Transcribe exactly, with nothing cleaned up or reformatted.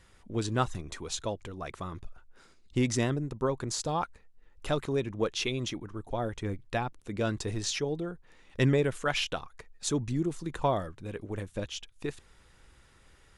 was nothing to a sculptor like Vampa. He examined the broken stock, calculated what change it would require to adapt the gun to his shoulder, and made a fresh stock, so beautifully carved that it would have fetched fifty.